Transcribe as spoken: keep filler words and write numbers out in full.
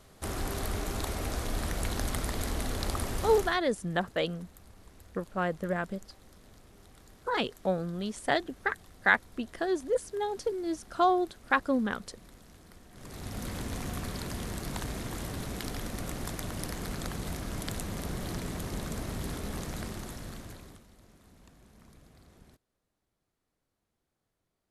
"Oh, that is nothing," replied the rabbit. "I only said crack crack because this mountain is called Crackle Mountain."